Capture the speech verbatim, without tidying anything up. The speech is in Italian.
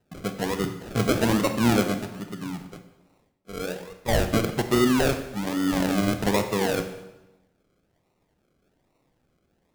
per come andrà a finire con queste liste. No, per quello non ho trovato